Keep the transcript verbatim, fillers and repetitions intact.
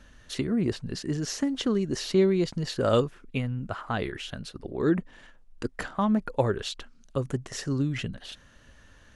seriousness is essentially the seriousness of, in the higher sense of the word, the comic artist, of the disillusionist.